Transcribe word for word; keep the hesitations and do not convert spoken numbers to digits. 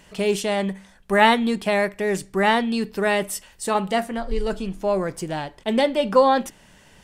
brand new characters, brand new threats, so I'm definitely looking forward to that. And then they go on to